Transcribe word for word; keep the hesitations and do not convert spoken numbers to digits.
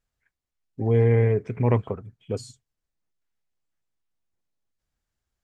وتتمرن كارديو بس.